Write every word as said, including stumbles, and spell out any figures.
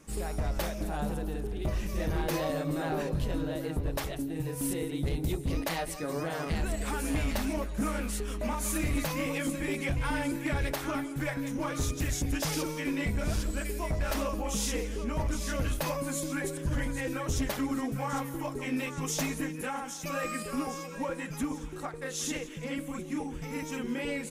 I got reptiles at this beat, then I let them out. Killer is the best in the city, and you can ask around. I need more guns, my city's getting bigger. I ain't gotta clock back twice just to shoot a nigga. Let's fuck that little bullshit. No, the girl just fucked the splits. Drink that no shit, do the wine. Fucking nickel, she's a dime. Slag is blue, what it do? Clock that shit, ain't for you. Hit your mans.